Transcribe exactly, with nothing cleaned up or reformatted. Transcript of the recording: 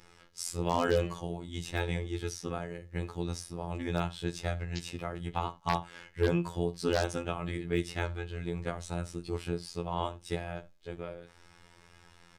死亡人口一千零一十四万人，人口的死亡率呢是千分之七点一八啊，人口自然增长率为千分之零点三四，就是死亡减这个